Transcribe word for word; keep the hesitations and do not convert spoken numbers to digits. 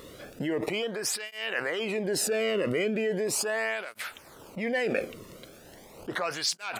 European descent, of Asian descent, of Indian descent, of you name it. Because it's not